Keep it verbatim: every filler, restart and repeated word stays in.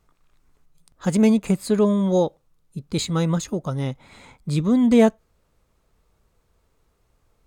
はじめに結論を言ってしまいましょうかね。自分でやっ